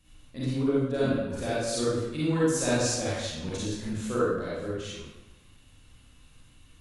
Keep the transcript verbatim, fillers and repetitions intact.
and he would have done it with that sort of inward satisfaction which is conferred by virtue.